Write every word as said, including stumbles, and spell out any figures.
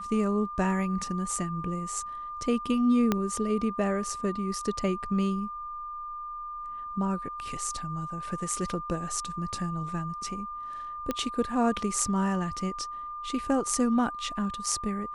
of the old Barrington assemblies, taking you as Lady Beresford used to take me." Margaret kissed her mother for this little burst of maternal vanity, but she could hardly smile at it. She felt so much out of spirits.